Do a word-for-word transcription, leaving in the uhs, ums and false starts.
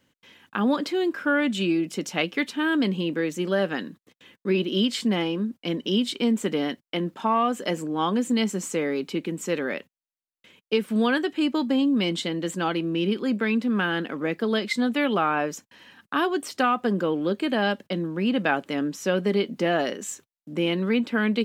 I want to encourage you to take your time in Hebrews eleven. Read each name and each incident and pause as long as necessary to consider it. If one of the people being mentioned does not immediately bring to mind a recollection of their lives, I would stop and go look it up and read about them so that it does. Then return to